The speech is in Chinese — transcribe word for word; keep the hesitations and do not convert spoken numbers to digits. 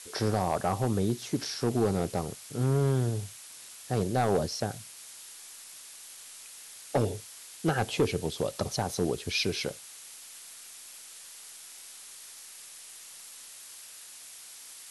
知道，然后没去吃过呢。等，嗯，哎，那我下，哦，那确实不错。等下次我去试试。